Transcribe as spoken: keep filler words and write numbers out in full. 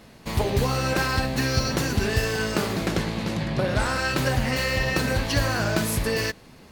For what I do to them, but I'm the hand of justice.